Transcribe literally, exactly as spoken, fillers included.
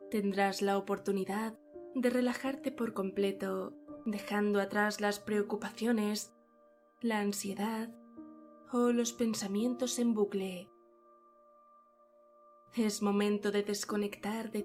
tendrás la oportunidad de relajarte por completo, dejando atrás las preocupaciones, la ansiedad o los pensamientos en bucle. Es momento de desconectar de